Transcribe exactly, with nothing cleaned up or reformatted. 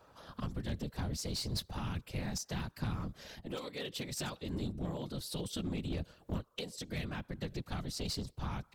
on productive conversations podcast dot com. And don't forget to check us out in the world of social media on Instagram at Productive Conversations Podcast.